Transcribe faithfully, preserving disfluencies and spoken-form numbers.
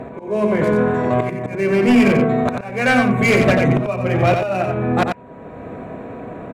Gómez, de venir a la gran fiesta que estaba preparada